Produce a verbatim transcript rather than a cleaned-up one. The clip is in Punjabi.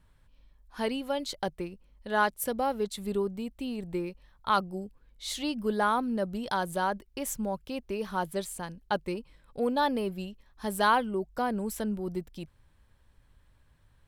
ਹਰਿਵੰਸ਼ ਅਤੇ ਰਾਜ ਸਭਾ ਵਿੱਚ ਵਿਰੋਧੀ ਧਿਰ ਦੇ ਆਗੂ ਸ਼੍ਰੀ ਗੁਲਾਮ ਨਬੀ ਆਜ਼ਾਦ ਇਸ ਮੌਕੇ ਤੇ ਹਾਜ਼ਰ ਸਨ ਅਤੇ ਉਨ੍ਹਾਂ ਨੇ ਵੀਹ ਹਜ਼ਾਰ ਲੋਕਾਂ ਨੂੰ ਸੰਬੋਧਿਤ ਕੀਤਾ।